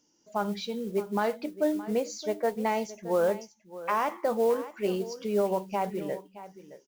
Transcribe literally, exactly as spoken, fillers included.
function with multiple misrecognized words, add the whole phrase to your vocabulary.